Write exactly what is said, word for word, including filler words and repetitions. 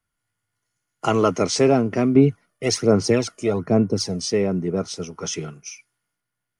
En la tercera, en canvi, és Francesc qui el canta sencer en diverses ocasions.